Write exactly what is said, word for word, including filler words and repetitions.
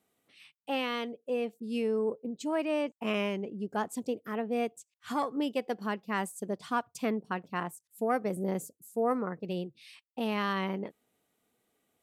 And if you enjoyed it and you got something out of it, help me get the podcast to the top ten podcasts for business, for marketing, and